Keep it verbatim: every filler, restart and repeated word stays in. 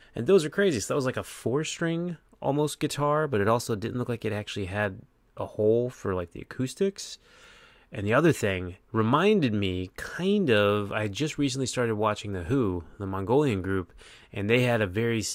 And those are crazy. So that was like a four-string almost guitar, but it also didn't look like it actually had a hole for like the acoustics. And the other thing reminded me kind of, I just recently started watching The Who, the Mongolian group, and they had a very